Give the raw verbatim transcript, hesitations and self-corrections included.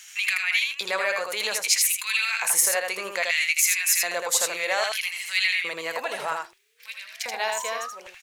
Mónica Marín y Laura Cotilos, ella es psicóloga, asesora técnica de la Dirección Nacional de Apoyo al Liberado, quienes les doy la bienvenida. ¿Cómo les va? Bueno, muchas gracias.